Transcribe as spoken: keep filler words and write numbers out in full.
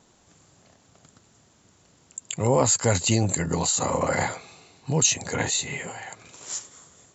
у вас картинка голосовая очень красивая